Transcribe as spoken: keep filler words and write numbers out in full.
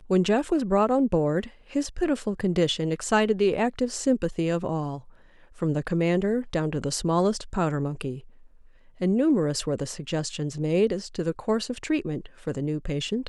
When Jeff was brought on board, his pitiful condition excited the active sympathy of all, from the commander down to the smallest powder monkey, and numerous were the suggestions made as to the course of treatment for the new patient.